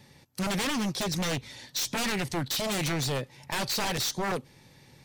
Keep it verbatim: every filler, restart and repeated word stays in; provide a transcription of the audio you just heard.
And if anything, kids may spread it if they're teenagers uh, outside of school.